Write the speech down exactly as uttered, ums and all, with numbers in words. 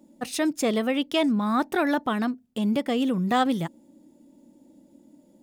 വർഷം ചെലവഴിക്കാൻ മാത്രള്ള പണം എൻറെ കയ്യിൽ ഉണ്ടാവില്ല.